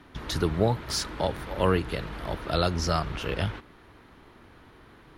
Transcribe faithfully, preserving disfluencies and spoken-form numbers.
to the works of Origen of Alexandria.